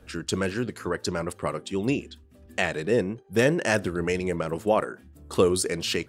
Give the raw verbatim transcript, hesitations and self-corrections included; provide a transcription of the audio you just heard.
to measure the correct amount of product you'll need. Add it in, then add the remaining amount of water. Close and shake